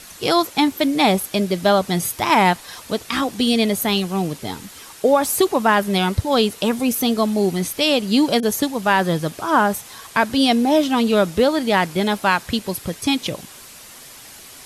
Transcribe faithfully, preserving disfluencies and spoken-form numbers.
skills and finesse in developing staff without being in the same room with them or supervising their employees every single move. Instead, you as a supervisor, as a boss, are being measured on your ability to identify people's potential.